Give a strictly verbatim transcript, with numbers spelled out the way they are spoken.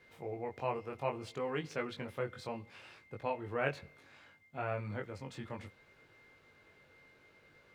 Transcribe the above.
or, or part of the part of the story. So we're just going to focus on the part we've read. Um, hope that's not too controversial.